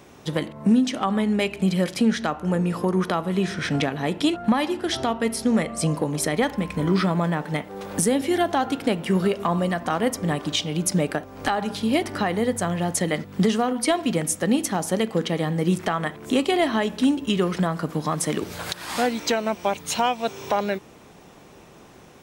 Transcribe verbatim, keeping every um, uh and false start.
Մինչ ամեն մեկն իր հերթին շտապում է մի խորհուրդ ավելի շշնջալ Հայկին, մայրիկը շտապեցնում է զինկոմիսարիատ մեկնելու ժամանակն է։ Զենֆիրա տատիկն է գյուղի ամենատարեց բնակիչներից մեկը։ Տարիքի հետ քայլերը ծանրացել են։ Դժվարությամբ իրենց տնից հասել է Քոչարյանների տանը։ Եկել է Հայկին իր օրհնանքը փոխանցելու։ Բարի ճանապարհ, ցավը տանը